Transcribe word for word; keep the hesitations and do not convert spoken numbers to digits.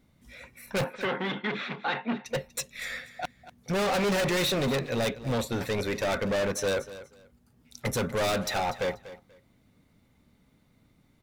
That's where you find it. No, I mean, hydration, to get, like most of the things we talk about, it's a, it's a broad topic.